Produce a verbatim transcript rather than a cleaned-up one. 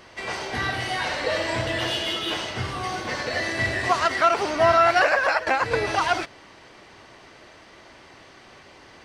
واحد خرف من ورا.